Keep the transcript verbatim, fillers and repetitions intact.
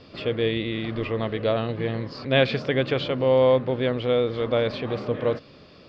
siebie i dużo nabiegałem, więc no ja się z tego cieszę, bo, bo wiem, że, że daję z siebie sto procent.